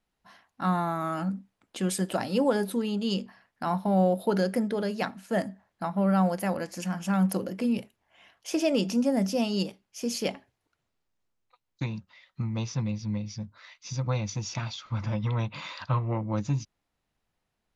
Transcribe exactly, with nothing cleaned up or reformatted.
嗯，就是转移我的注意力，然后获得更多的养分，然后让我在我的职场上走得更远。谢谢你今天的建议，谢谢。对，嗯，没事没事没事，其实我也是瞎说的，因为呃我我自己。